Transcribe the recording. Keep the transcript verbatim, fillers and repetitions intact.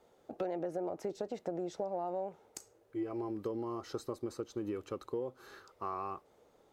Úplne bez emócií. Čo ti vtedy išlo hlavou? Ja mám doma šestnásťmesačné dievčatko a